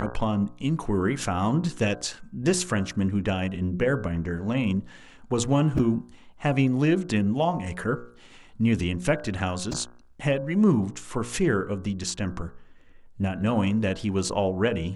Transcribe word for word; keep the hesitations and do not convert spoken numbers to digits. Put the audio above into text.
Upon inquiry, found that this Frenchman who died in Bearbinder Lane was one who, having lived in Longacre, near the infected houses, had removed for fear of the distemper, not knowing that he was already